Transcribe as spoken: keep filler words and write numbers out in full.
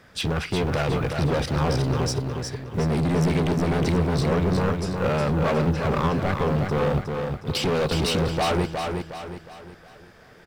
Vanaf geen duidelijk, het is juist naast de naast. En iedereen zich op dit moment heel veel zorgen maakt, uh, hoe we het gaan aanpakken, want uh, het geven dat er misschien een paar weken